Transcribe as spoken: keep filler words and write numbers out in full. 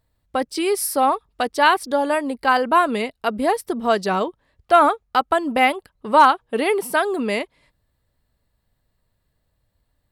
पच्चीस सँ पचास डॉलर निकालबामे अभ्यस्त भऽ जाउ तँ अपन बैङ्क वा ऋण सङ्घ मे